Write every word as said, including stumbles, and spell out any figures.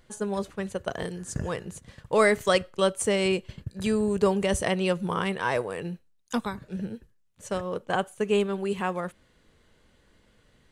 the most points at the end wins. Or if, like, let's say you don't guess any of mine, I win. Okay. Mm-hmm. So that's the game, and we have our